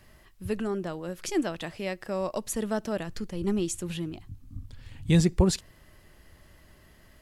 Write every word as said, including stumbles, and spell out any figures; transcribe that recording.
wyglądał w księdza oczach jako obserwatora tutaj na miejscu w Rzymie? Język polski